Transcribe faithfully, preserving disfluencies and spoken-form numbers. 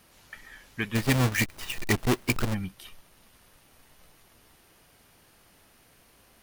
Le deuxième objectif était économique.